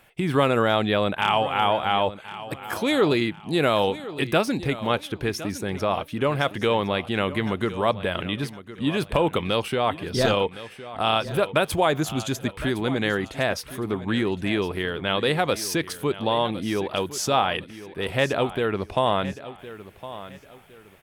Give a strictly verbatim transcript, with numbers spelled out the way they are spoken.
He's running around yelling, ow, ow, ow. ow like, clearly, ow, you know, clearly, it doesn't take you know, much to piss these things off. You don't have to go and, like, you know, give them a good rub down. You just you just poke them. They'll shock you. Yeah. So uh, th that's why this was just the preliminary test for the real deal here. Now, they have a six-foot-long eel outside. They head out there to the pond.